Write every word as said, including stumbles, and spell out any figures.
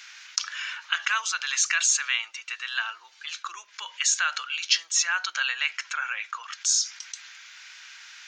A causa delle scarse vendite dell'album, il gruppo è stato licenziato dall'Elektra Records.